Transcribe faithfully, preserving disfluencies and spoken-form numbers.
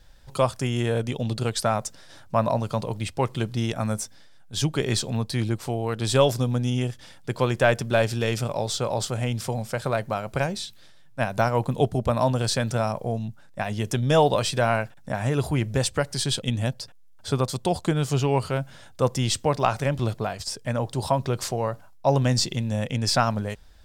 kracht die, die onder druk staat. Maar aan de andere kant ook die sportclub die aan het zoeken is om natuurlijk voor dezelfde manier de kwaliteit te blijven leveren als, als voorheen voor een vergelijkbare prijs. Nou ja, daar ook een oproep aan andere centra om ja, je te melden als je daar ja, hele goede best practices in hebt. Zodat we toch kunnen verzorgen dat die sport laagdrempelig blijft. En ook toegankelijk voor alle mensen in, uh, in de samenleving.